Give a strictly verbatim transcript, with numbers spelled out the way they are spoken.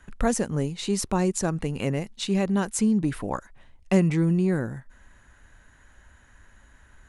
Presently she spied something in it she had not seen before, and drew nearer.